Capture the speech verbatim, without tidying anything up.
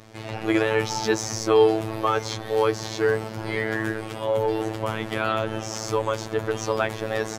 Look at that, there's just so much moisture here. Oh my god, there's so much different selection. It's